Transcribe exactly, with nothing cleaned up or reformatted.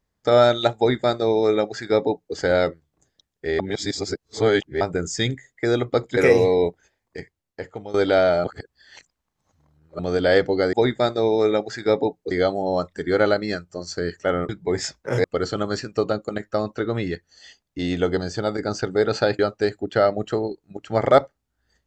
estaban las boy band o la música pop. O sea, eh, yo sí soy, soy más de N Sync que de los Backstreet, Ok. pero es, es como de la, como de la época de boy band o la música pop, digamos, anterior a la mía. Entonces, claro, no Boys, Ah, por eso no me siento tan conectado, entre comillas. Y lo que mencionas de Canserbero, sabes, yo antes escuchaba mucho, mucho más rap.